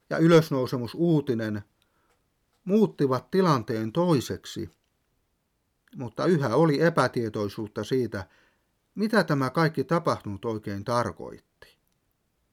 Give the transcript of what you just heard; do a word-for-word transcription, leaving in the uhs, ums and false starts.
ja ylösnousemusuutinen muuttivat tilanteen toiseksi, mutta yhä oli epätietoisuutta siitä, mitä tämä kaikki tapahtunut oikein tarkoitti.